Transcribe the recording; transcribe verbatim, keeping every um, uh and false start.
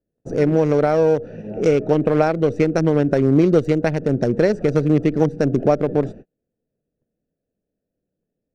Hemos logrado eh, controlar doscientos noventa y un mil doscientos setenta y tres, que eso significa un setenta y cuatro por ciento.